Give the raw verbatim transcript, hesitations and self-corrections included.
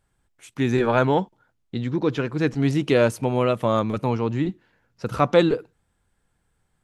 qui te plaisait vraiment. Et du coup, quand tu réécoutes cette musique à ce moment-là, enfin maintenant aujourd'hui, ça te rappelle